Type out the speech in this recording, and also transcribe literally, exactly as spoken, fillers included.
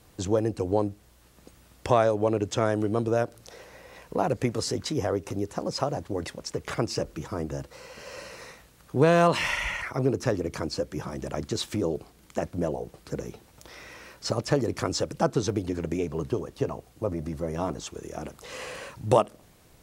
went into one pile one at a time. Remember that? A lot of people say, gee, Harry, can you tell us how that works? What's the concept behind that? Well, I'm going to tell you the concept behind it. I just feel that mellow today. So I'll tell you the concept. But that doesn't mean you're going to be able to do it. You know, let me be very honest with you. But